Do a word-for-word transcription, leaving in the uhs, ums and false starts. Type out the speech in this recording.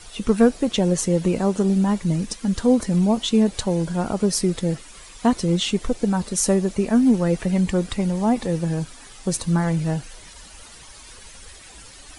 She provoked the jealousy of the elderly magnate, and told him what she had told her other suitor. That is, she put the matter so that the only way for him to obtain a right over her was to marry her.